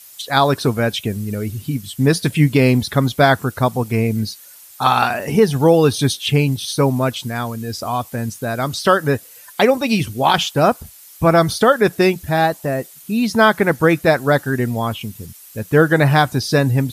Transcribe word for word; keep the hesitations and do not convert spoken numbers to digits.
Alex Ovechkin. You know, he, he's missed a few games, comes back for a couple games. Uh, his role has just changed so much now in this offense that I'm starting to, I don't think he's washed up, but I'm starting to think, Pat, that he's not going to break that record in Washington, that they're going to have to send him